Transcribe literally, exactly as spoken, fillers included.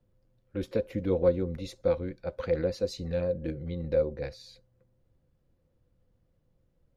Le statut de royaume disparut après l'assassinat de Mindaugas.